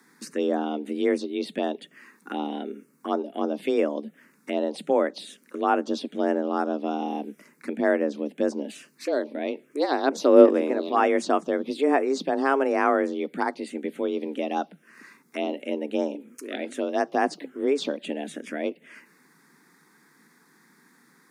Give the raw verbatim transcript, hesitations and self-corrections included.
the um, the years that you spent um, on on the field and in sports, a lot of discipline and a lot of um, comparatives with business. Sure. Right? Yeah, absolutely. You can apply yourself there because you have you spend how many hours are you practicing before you even get up and in the game, yeah. right? So that that's research in essence, right?